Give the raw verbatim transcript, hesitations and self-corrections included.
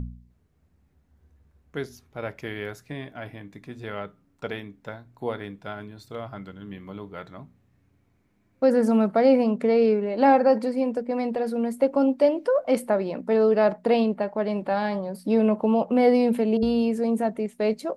Pues para que veas que hay gente que lleva treinta, cuarenta años trabajando en el mismo lugar, ¿no? Pues eso me parece increíble. La verdad, yo siento que mientras uno esté contento, está bien, pero durar treinta, cuarenta años y uno como medio infeliz o insatisfecho,